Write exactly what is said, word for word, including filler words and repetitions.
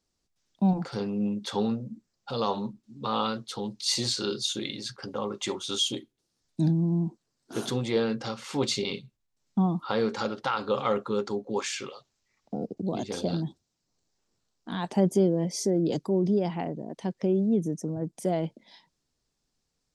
嗯可能从他老妈从七十岁一直啃到了九十岁。嗯，这中间他父亲，嗯，还有他的大哥、二哥都过世了。哦，我天哪！啊，他这个是也够厉害的，他可以一直这么在